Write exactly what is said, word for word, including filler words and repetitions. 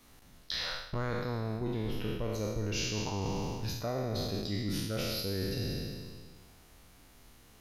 Поэтому будем выступать за более широкую представленность таких государств в Совете.